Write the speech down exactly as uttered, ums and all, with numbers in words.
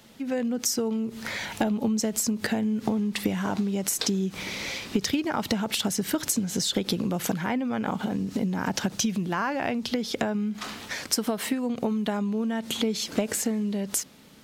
Nutzung ähm, umsetzen können. Und wir haben jetzt die Vitrine auf der Hauptstraße vierzehn, das ist schräg gegenüber von Heinemann, auch in, in einer attraktiven Lage eigentlich, ähm, zur Verfügung, um da monatlich wechselnde